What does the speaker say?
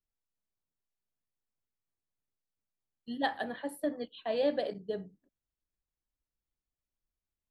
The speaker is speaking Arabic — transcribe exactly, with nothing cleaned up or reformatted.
لا، انا حاسه ان الحياه بقت جب.